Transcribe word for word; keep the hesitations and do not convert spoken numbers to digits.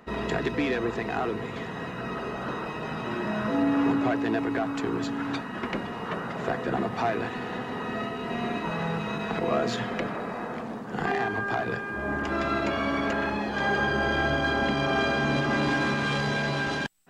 Tried to beat everything out of me. One part they never got to was the fact that I'm a pilot. I was. I am a pilot.